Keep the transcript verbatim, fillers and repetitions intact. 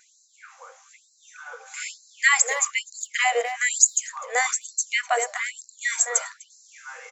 Настя, тебя поздравит Настя. Настя, тебя поздравит Настя.